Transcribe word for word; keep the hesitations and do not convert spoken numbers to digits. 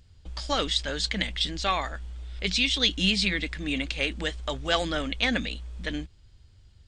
close those connections are. It's usually easier to communicate with a well-known enemy than